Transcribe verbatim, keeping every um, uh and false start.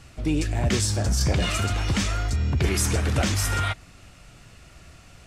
Vi är det svenska vänsterpartiet. Riskkapitalisterna.